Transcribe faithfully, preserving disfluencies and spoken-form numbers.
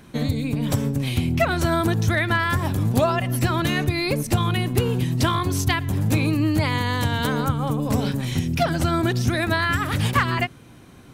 Cause I'm a dreamer, what it's gonna be, it's gonna be, don't stop me now. Cause I'm a dreamer.